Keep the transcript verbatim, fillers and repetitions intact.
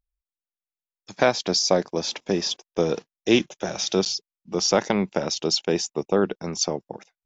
The fastest cyclist faced the eighth fastest, the second fastest faced the third, and so forth.